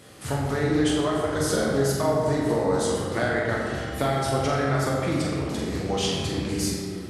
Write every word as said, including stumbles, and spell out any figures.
From the English to Africa service of the Voice of America, thanks for joining us at Peterwood in Washington, D C